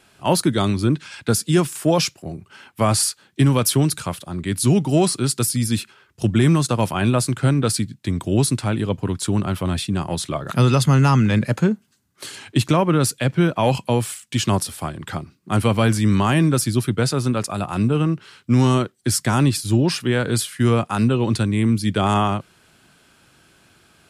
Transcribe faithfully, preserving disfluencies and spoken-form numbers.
ausgegangen sind, dass ihr Vorsprung, was Innovationskraft angeht, so groß ist, dass sie sich problemlos darauf einlassen können, dass sie den großen Teil ihrer Produktion einfach nach China auslagern. Also lass mal einen Namen nennen. Apple? Ich glaube, dass Apple auch auf die Schnauze fallen kann. Einfach weil sie meinen, dass sie so viel besser sind als alle anderen, nur es gar nicht so schwer ist für andere Unternehmen, sie da